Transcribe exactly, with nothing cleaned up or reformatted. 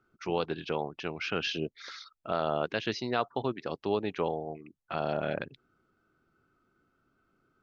桌的这种这种设施，呃，但是新加坡会比较多那种呃。